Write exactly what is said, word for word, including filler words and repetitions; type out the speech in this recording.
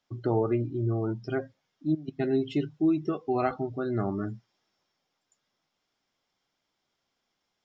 Gli autori, inoltre, indicano il circuito ora con quel nome.